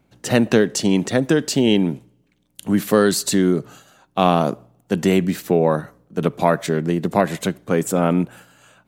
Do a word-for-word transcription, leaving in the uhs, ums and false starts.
ten thirteen. ten thirteen refers to uh, the day before the departure. The departure took place on